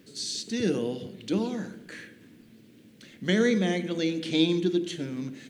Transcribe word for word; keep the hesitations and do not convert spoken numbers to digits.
still dark. Mary Magdalene came to the tomb